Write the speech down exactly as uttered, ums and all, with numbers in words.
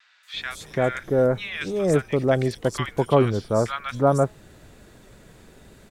siatkę. Nie jest to dla nich taki spokojny czas. Dla nas